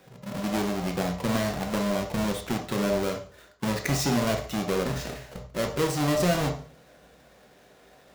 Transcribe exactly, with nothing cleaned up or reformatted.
videoludica, come abbiamo come ho scritto nel, nel scrissi nell'articolo. Ho preso in esame